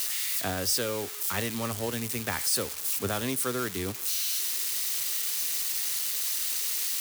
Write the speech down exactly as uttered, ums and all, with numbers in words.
Uh, so I didn't want to hold anything back. So without any further ado,